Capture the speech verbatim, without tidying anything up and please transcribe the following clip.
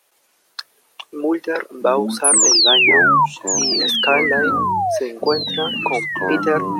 Mulder va a usar el baño y Skyler se encuentra con Peter